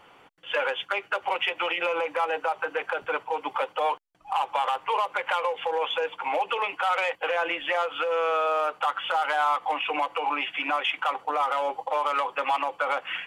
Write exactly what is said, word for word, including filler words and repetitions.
se respectă procedurile legale date de către producător, aparatura pe care o folosesc, modul în care realizează taxarea consumatorului final și calcularea orelor de manoperă